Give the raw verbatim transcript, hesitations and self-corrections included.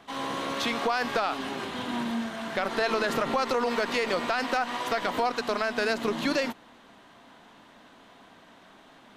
cinquanta, cartello destra quattro, lunga tieni, ottanta, stacca forte, tornante a destro, chiude in